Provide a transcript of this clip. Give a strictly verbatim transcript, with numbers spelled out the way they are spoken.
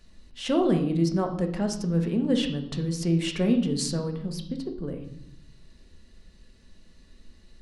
Surely it is not the custom of Englishmen to receive strangers so inhospitably.